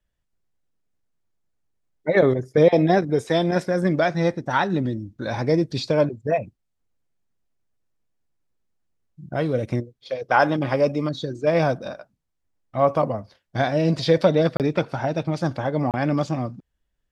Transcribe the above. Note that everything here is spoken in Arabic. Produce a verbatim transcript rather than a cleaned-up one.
ايوه، بس هي الناس بس هي الناس لازم بقى هي تتعلم الحاجات دي بتشتغل ازاي. ايوه، لكن مش هتتعلم الحاجات دي ماشيه ازاي هت... اه طبعا. ه- انت شايفها اللي هي فادتك في حياتك مثلا في حاجه معينه مثلا؟